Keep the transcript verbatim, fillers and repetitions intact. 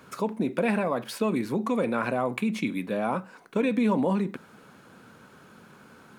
schopný prehrávať psovi zvukové nahrávky či videá, ktoré by ho mohli